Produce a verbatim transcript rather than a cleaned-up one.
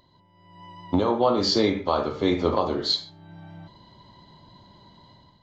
No one is saved by the faith of others.